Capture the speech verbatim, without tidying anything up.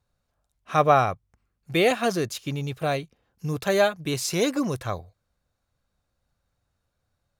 हाबाब! बे हाजो थिखिनिनिफ्राय नुथाइया बेसे गोमोथाव!